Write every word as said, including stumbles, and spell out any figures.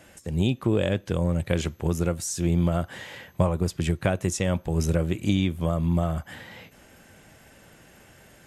Staniku, eto, ona kaže pozdrav svima. Hvala gospođo Katica, jedan pozdrav i vama.